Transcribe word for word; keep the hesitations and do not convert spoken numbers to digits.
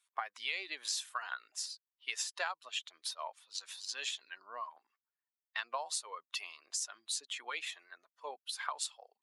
By the aid of his friends, he established himself as a physician in Rome, and also obtained some situation in the Pope's household.